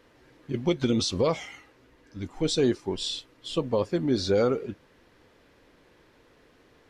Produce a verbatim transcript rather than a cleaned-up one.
Yewwi-d lmesbeḥ deg ufus ayeffus, ṣubbeɣ timizar n